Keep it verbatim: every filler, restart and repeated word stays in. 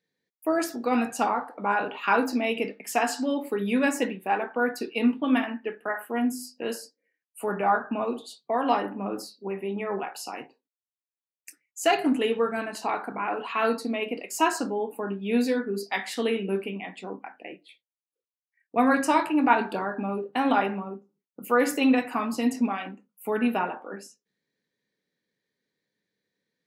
First, we're going to talk about how to make it accessible for you as a developer to implement the preferences for dark modes or light modes within your website. Secondly, we're going to talk about how to make it accessible for the user who's actually looking at your web page. When we're talking about dark mode and light mode, the first thing that comes into mind for developers